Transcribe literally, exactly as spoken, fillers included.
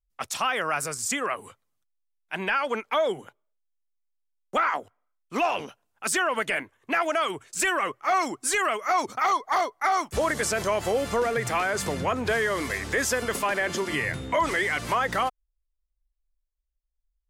A tire as a zero. And now an O. Wow! Lol! A zero again! Now an O! Zero! O! Zero! O! O! O! O! forty percent off all Pirelli tires for one day only. This end of financial year. Only at my car.